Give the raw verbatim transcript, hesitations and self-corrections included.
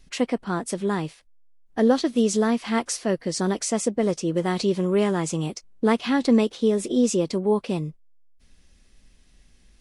trickier parts of life. A lot of these life hacks focus on accessibility without even realizing it, like how to make heels easier to walk in.